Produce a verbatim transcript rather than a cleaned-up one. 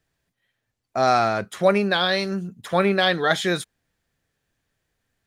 Uh, twenty-nine, twenty-nine rushes,